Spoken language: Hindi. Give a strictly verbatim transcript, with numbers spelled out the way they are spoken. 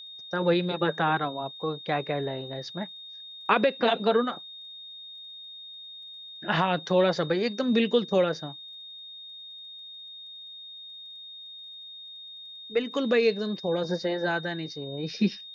तो वही मैं बता रहा हूँ आपको क्या क्या लगेगा इसमें। आप एक काम करो ना। हाँ थोड़ा सा भाई, एकदम बिल्कुल थोड़ा सा। बिल्कुल भाई एकदम थोड़ा सा चाहिए, ज्यादा नहीं चाहिए भाई।